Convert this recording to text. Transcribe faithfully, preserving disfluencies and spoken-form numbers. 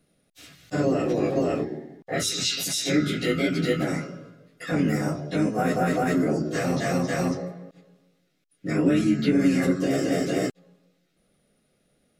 Hello, hello, hello. I scared you, didn't, didn't I? Come now, don't lie, lie, lie, roll, down, down, down. Now what are you doing out there, there, there?